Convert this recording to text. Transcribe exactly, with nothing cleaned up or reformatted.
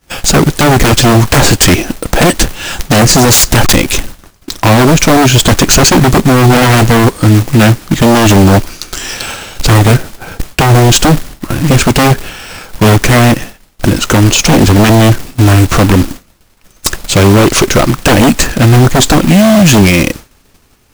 So then we go to Audacity, Pet. Now this is a static. I always try and use a static, so it's a little bit more reliable and, you know, you can use them more. So we go, do we install? Right, yes we do. We'll OK it, and it's gone straight into the menu, no problem. So we wait for it to update, and then we can start using it.